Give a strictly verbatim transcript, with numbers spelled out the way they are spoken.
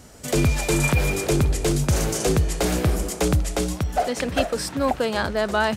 There's some people snorkeling out there by